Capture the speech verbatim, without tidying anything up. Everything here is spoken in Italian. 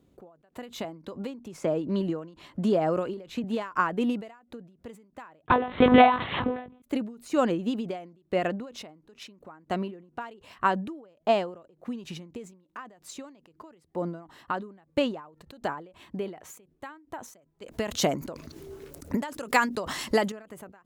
quota trecentoventisei milioni di euro. Il C D A ha deliberato di presentare all'Assemblea una distribuzione di dividendi per duecentocinquanta milioni, pari a due euro e quindici centesimi ad azione, che corrispondono ad un payout totale del settantasette per cento. D'altro canto, la giornata è stata